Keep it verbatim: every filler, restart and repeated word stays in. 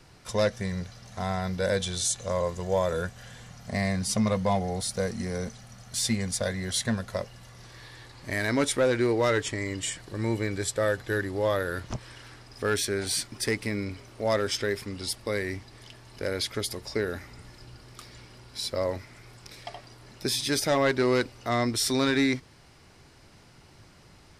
collecting on the edges of the water and some of the bubbles that you see inside of your skimmer cup. And I much rather do a water change removing this dark dirty water versus taking water straight from display that is crystal clear. So this is just how I do it. Um, the salinity